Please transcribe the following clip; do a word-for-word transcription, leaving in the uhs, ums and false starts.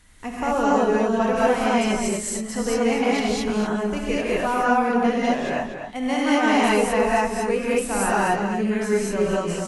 I followed the butterfly antics until they vanished beyond a thicket of flowering dementia, and then my eyes go back to the great facade of the university building.